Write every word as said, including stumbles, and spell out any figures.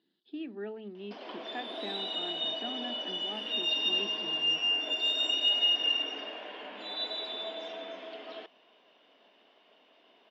He really needs to cut down on the donuts and watch his waistline.